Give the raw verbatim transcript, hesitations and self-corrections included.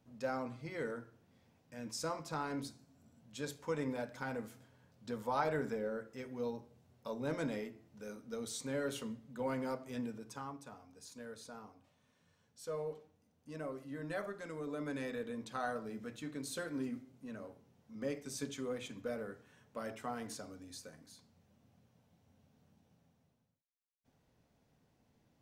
down here, and sometimes just putting that kind of divider there, it will eliminate the, those snares from going up into the tom-tom, the snare sound. So, you know, you're never going to eliminate it entirely, but you can certainly, you know, make the situation better by trying some of these things.